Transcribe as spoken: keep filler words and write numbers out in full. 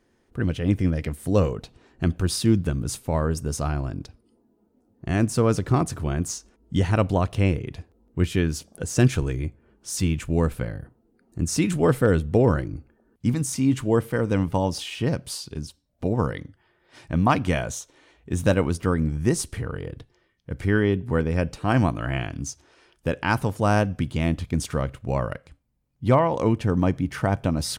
pretty much anything that could float, and pursued them as far as this island. And so as a consequence, you had a blockade, which is essentially siege warfare. And siege warfare is boring. Even siege warfare that involves ships is boring. And my guess is that it was during this period, a period where they had time on their hands, that Athelflaed began to construct Warwick. Jarl Otter might be trapped on a